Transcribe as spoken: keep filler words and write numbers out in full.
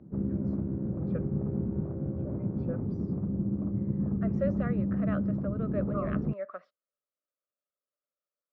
Chip, chips. I'm so sorry you cut out just a little bit when oh. you're asking your question.